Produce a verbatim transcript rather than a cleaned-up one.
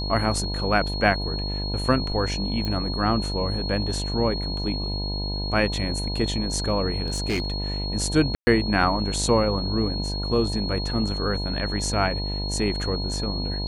Our house had collapsed backward. The front portion, even on the ground floor, had been destroyed completely. By a chance, the kitchen and scullery had escaped, and stood buried now under soil and ruins, closed in by tons of earth on every side, save toward the cylinder.